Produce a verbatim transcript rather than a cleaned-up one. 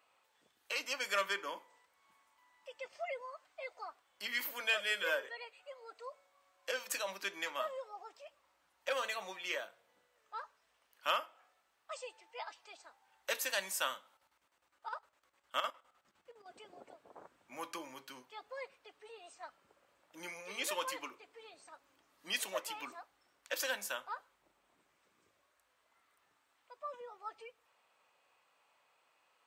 Eh, Dieu me gravé, non? Tu te fous, moi? Et quoi? Il vit fou, n'est-ce pas? Il moto. Eh, tu as moto de Nema. Eh, on est comme oublié. Hein? Hein? Ah, si tu peux acheter ça. Eh, tu as Nissan. Hein? Hein? Moto, moto. Moto, moto. Tu as pas de plier ça. Ni ni sur mon tibolo. Ni sur mon tibolo. Eh, tu as Nissan. Hein? Tu n'as pas vu en voiture?